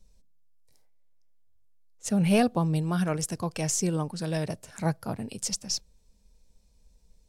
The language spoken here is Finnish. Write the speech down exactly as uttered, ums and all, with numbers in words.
Se on helpommin mahdollista kokea silloin, kun sä löydät rakkauden itsestäsi.